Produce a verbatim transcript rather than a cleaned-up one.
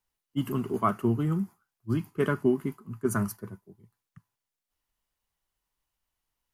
Lied und Oratorium, Musikpädagogik und Gesangspädagogik.